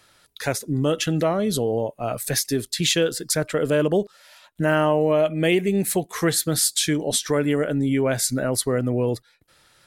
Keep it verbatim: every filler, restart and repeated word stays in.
custom merchandise or uh, festive T-shirts, et cetera available. Now, uh, mailing for Christmas to Australia and the U S and elsewhere in the world